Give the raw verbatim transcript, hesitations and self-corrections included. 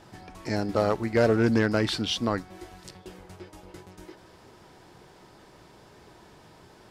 and uh, we got it in there nice and snug.